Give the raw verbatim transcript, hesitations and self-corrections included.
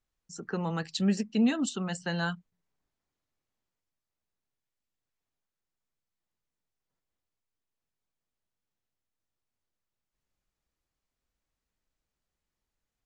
Sıkılmamak için. Müzik dinliyor musun mesela?